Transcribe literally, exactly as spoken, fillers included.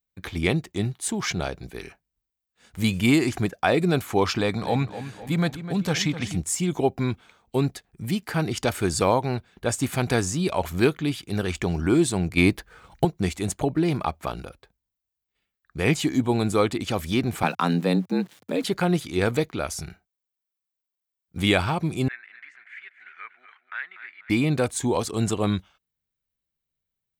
Klientin zuschneiden will? Wie gehe ich mit eigenen Vorschlägen um, wie mit unterschiedlichen Zielgruppen und wie kann ich dafür sorgen, dass die Fantasie auch wirklich in Richtung Lösung geht und nicht ins Problem abwandert? Welche Übungen sollte ich auf jeden Fall anwenden, welche kann ich eher weglassen? Wir haben Ihnen in diesem vierten Hörbuch einige Ideen dazu aus unserem